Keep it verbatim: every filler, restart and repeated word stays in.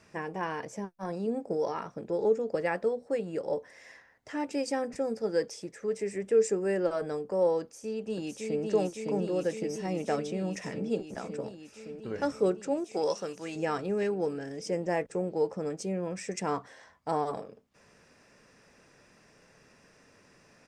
加拿大、像英国啊，很多欧洲国家都会有。它这项政策的提出，其实就是为了能够激励群众更多的去参与到金融产品当中。它和中国很不一样，因为我们现在中国可能金融市场，呃。